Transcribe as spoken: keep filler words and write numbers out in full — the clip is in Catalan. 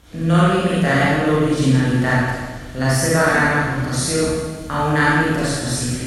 No limitarem l'originalitat, la seva gran aportació, a un àmbit específic.